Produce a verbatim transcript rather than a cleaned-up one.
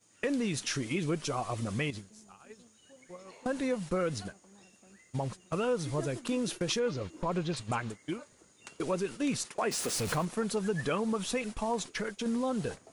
In these trees, which are of an amazing size, were plenty of birds' nests. Amongst others was a king's fishers of prodigious magnitude. It was at least twice the circumference of the dome of Saint Paul's Church in London,